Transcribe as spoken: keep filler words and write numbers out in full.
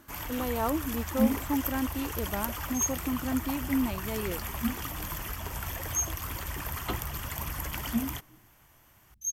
खोलायाव बिखौ संक्रान्ति एबा मकर संक्रान्ति बुंनाय जायो।